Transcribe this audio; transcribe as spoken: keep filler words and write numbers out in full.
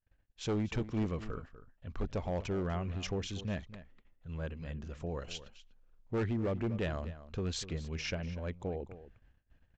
So he took leave of her, and put the halter round his horse's neck, and led him into the forest, where he rubbed him down till his skin was shining like gold.